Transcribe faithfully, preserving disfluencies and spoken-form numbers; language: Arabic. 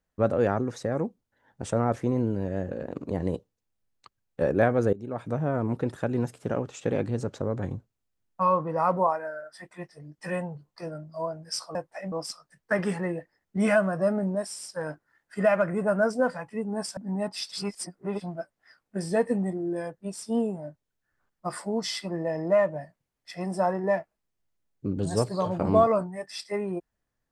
بدأوا يعلوا في سعره عشان عارفين ان آه، يعني آه، لعبة زي دي لوحدها ممكن تخلي ناس كتير قوي تشتري أجهزة بسببها يعني. اه بيلعبوا على فكرة الترند كده، ان هو الناس خلاص تحب اصلا تتجه ليها ليها ما دام الناس آه، في لعبة جديدة نازلة، فأكيد الناس ان هي تشتري سيرفيشن بقى، بالذات ان البي سي ما فيهوش اللعبة، مش هينزل عليه اللعبة. الناس بالظبط تبقى فاهم. مجبرة ان هي تشتري